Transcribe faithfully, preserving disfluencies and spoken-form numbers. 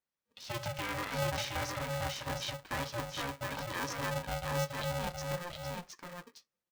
Ich hätte gerne einen Cheeseburger. Ich weiß, ich hab gleich, ich hab gleich erst gehabt, erst gleich jetzt gehabt, jetzt gehabt.